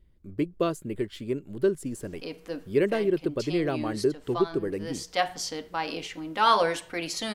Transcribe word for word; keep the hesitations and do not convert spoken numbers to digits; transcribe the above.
big pass நிகழ்ச்சியின் முதல் சீசனை இரண்டாயிரத்து பதினேழாம் ஆண்டு தொகுத்து வழங்கி